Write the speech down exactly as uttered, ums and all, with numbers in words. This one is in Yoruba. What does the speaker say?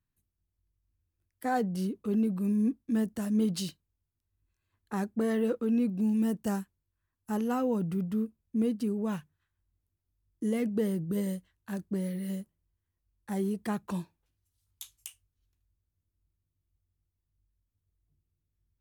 káàdì onígun mẹ́ta méjì. àpẹẹrẹ onígun mẹ́ta aláwọ̀ dúdú méjì wà lẹ́gbẹ̀ẹ́gbẹ́ àpẹẹrẹ àyíká kan.